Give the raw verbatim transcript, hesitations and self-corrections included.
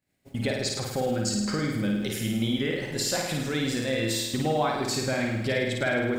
you get this performance improvement if you need it. The second reason is you're more likely to then engage better with